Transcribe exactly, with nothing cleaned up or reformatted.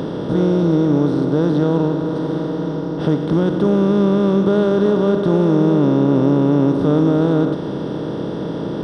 فيه مزدجر حكمة بالغة فما